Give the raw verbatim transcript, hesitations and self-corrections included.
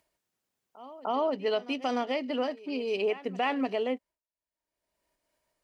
آه، دي آه، دي لطيفة، أنا لطيفة، أنا لغاية دلوقتي هي هي بتتباع بتتباع المجلات. المجلات